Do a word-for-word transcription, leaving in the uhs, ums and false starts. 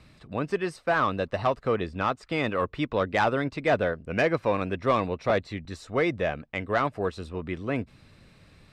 Once it is found that the health code is not scanned or people are gathering together, the megaphone on the drone will try to dissuade them and ground forces will be linked.